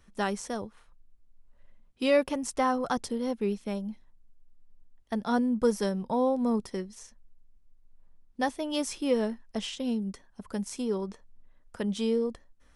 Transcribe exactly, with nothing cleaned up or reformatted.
thyself. Here canst thou utter everything, and unbosom all motives. Nothing is here ashamed of concealed, congealed,